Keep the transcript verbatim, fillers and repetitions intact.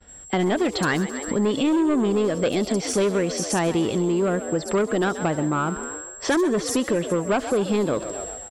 At another time, when the annual meeting of the Anti-Slavery Society in New York was broken up by the mob, some of the speakers were roughly handled,